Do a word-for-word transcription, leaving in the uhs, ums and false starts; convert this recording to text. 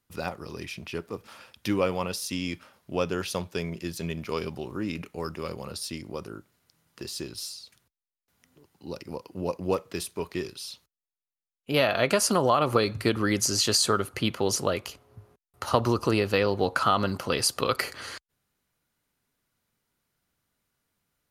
that relationship of, do I want to see whether something is an enjoyable read, or do I want to see whether this is like what what, what this book is? Yeah, I guess in a lot of ways, Goodreads is just sort of people's like publicly available commonplace book.